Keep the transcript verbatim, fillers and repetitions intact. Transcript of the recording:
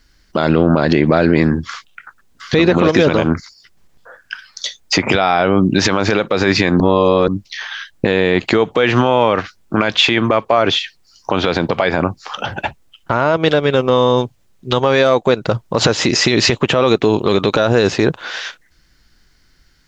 Maluma, J Balvin, Sí, son de como las que colombiano. suenan. Sí, claro, ese man se la pasa diciendo, eh, ¿qué hubo, pues, mor? Una chimba, parche, con su acento paisano. Ah, mira, mira, no, no me había dado cuenta. O sea, sí, sí, sí he escuchado lo que tú, lo que tú acabas de decir,